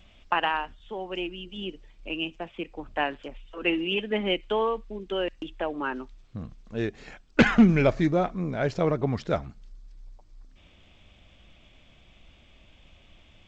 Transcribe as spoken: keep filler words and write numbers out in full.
para sobrevivir en estas circunstancias, sobrevivir desde todo punto de vista humano. Eh, ¿La ciudad a esta hora cómo está?